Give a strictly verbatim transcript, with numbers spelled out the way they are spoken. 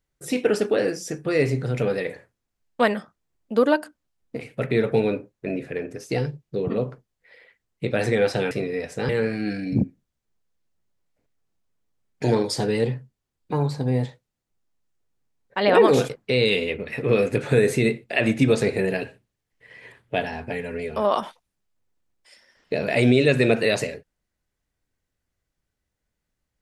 Sí, pero se puede, se puede decir que es otra materia. Bueno, Durlac. Eh, porque yo lo pongo en, en diferentes, ¿ya? Mm. Durlock. Y parece que me vas a ganar sin ideas, ¿ah? Em, vamos a ver. Vamos a ver. Vale, Bueno, vamos. eh, bueno, te puedo decir aditivos en general para, para el hormigón. Oh, Hay miles de materias, o sea,